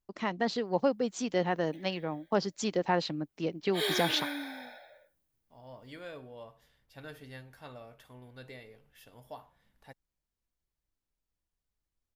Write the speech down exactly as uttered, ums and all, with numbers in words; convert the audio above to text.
不看，但是我会不会记得它的内容，或者是记得它的什么点就比较少。哦，因为我前段时间看了成龙的电影《神话》，